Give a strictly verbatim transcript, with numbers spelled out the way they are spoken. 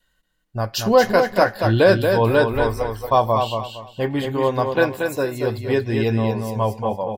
Na człowieka tak, tak ledwo, ledwo zachwawasz, jakbyś go na prędce i od biedy jeno zmałpował.